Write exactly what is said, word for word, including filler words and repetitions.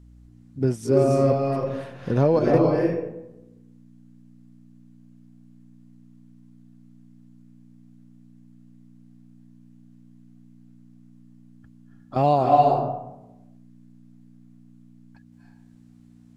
بالظبط. اللي هو ايه؟ اه.